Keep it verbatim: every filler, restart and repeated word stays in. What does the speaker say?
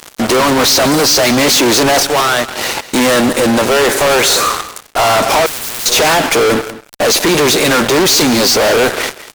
dealing with some of the same issues, and that's why in, in the very first uh, part of this chapter, as Peter's introducing his letter,